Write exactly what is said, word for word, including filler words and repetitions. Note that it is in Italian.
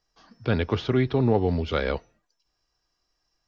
Venne costruito un nuovo museo.